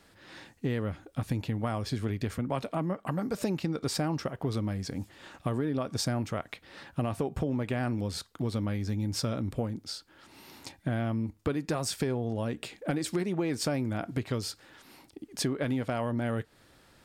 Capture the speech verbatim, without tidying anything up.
era are thinking, wow, this is really different. But I, I remember thinking that the soundtrack was amazing. I really liked the soundtrack, and I thought Paul McGann was was amazing in certain points. Um, but it does feel like, and it's really weird saying that, because to any of our American